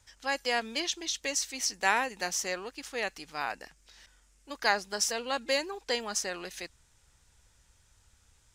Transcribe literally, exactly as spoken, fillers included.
vai ter a mesma especificidade da célula que foi ativada. No caso da célula B, não tem uma célula efetuada.